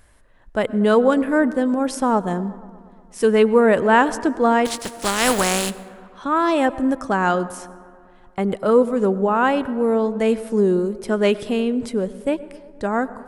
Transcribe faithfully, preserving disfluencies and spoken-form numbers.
But no one heard them or saw them, so they were at last obliged to fly away, high up in the clouds, and over the wide world they flew till they came to a thick, dark